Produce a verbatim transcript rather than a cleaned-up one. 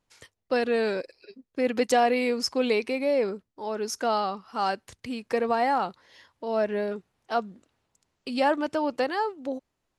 पर फिर बेचारे उसको लेके गए और उसका हाथ ठीक करवाया। और अब यार मतलब होता है ना,